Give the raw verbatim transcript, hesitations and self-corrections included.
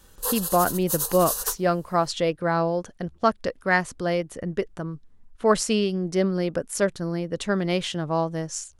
He bought me the books, young Crossjay growled, and plucked at grass blades and bit them, foreseeing dimly but certainly the termination of all this.